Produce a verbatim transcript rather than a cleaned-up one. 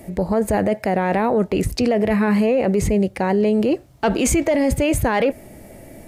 बहुत ज़्यादा करारा और टेस्टी लग रहा है। अब इसे निकाल लेंगे। अब इसी तरह से सारे